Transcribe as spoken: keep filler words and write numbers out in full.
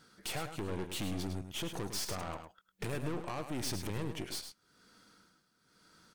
calculator keys in the chiclet style. It had no obvious advantages.